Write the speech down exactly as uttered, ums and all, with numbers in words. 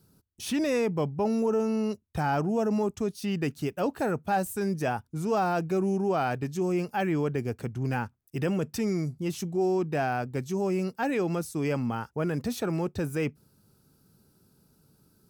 shi ne babban wurin taruwar motoci da ke ɗaukar fasinja zuwa garuruwa da jihohin arewa daga Kaduna. Idan mutum ya shigo daga jihohin arewa maso yamma, wannan tashar motar zai